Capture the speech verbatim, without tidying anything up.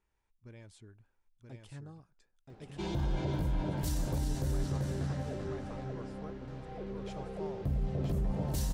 but answered. But I answered. cannot. I, I cannot. It shall fall. It shall fall.